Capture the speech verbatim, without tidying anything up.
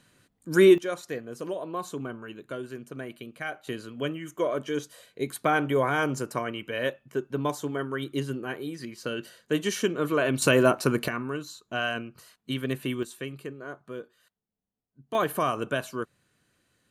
readjusting. There's a lot of muscle memory that goes into making catches, and when you've got to just expand your hands a tiny bit, the, the muscle memory isn't that easy. So they just shouldn't have let him say that to the cameras, um, even if he was thinking that. But by far the best rookie